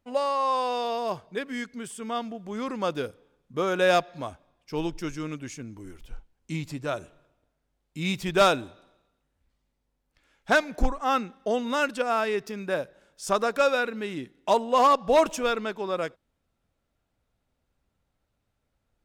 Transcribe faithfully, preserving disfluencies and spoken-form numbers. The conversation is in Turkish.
Allah ne büyük Müslüman bu buyurmadı. Böyle yapma, çoluk çocuğunu düşün buyurdu. İtidal. İtidal. Hem Kur'an onlarca ayetinde sadaka vermeyi Allah'a borç vermek olarak